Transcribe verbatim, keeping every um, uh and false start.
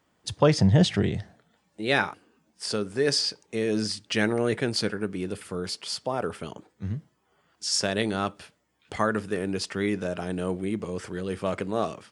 its place in history. Yeah. So this is generally considered to be the first splatter film. Mm-hmm. Setting up part of the industry that I know we both really fucking love.